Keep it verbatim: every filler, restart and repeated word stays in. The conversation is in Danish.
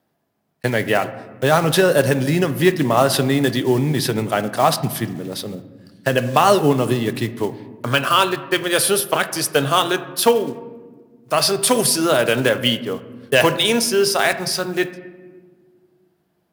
Henrik Hjerl. Og jeg har noteret, at han ligner virkelig meget sådan en af de onde i sådan en Reiner Grasten-film eller sådan noget. Han er meget underrig at kigge på. Man har lidt, det, men jeg synes faktisk, den har lidt to... Der er sådan to sider af den der video. Ja. På den ene side, så er den sådan lidt...